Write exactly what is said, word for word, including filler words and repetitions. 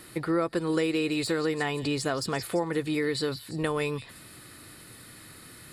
I grew up in the late eighties, early nineties. That was my formative years of knowing